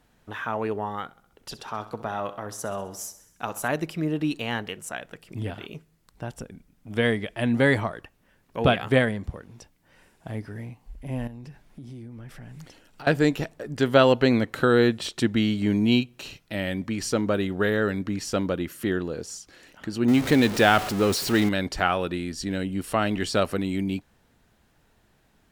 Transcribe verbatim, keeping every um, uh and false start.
how we want to talk about ourselves outside the community and inside the community. Yeah, that's a very good and very hard, oh, but yeah. very important. I agree. And you, my friend? I think developing the courage to be unique and be somebody rare and be somebody fearless. Because when you can adapt to those three mentalities, you know, you find yourself in a unique